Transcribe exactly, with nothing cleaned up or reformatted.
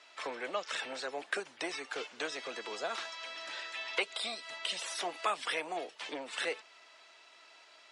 comme le nôtre, nous n'avons que des éco- deux écoles des beaux-arts et qui ne sont pas vraiment une vraie